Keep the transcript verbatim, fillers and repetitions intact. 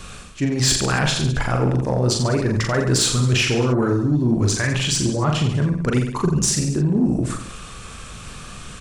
Jimmy splashed and paddled with all his might and tried to swim ashore where Lulu was anxiously watching him, but he couldn't seem to move.